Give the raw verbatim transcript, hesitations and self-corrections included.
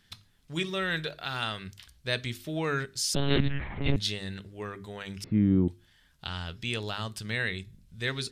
we learned um, that before Sun and Jin were going to uh, be allowed to marry, there was